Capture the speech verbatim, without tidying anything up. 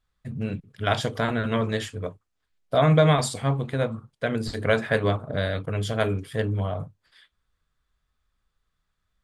مم. العشاء بتاعنا نقعد نشوي بقى. طبعا بقى مع الصحاب وكده بتعمل ذكريات حلوة. آه كنا نشغل فيلم